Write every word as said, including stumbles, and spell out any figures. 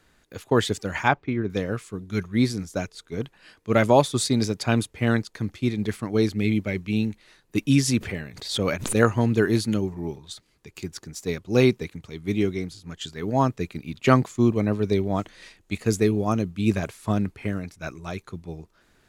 Of course, if they're happier there for good reasons, that's good. But what I've also seen is at times parents compete in different ways, maybe by being the easy parent. So at their home, there is no rules. The kids can stay up late. They can play video games as much as they want. They can eat junk food whenever they want because they want to be that fun parent, that likable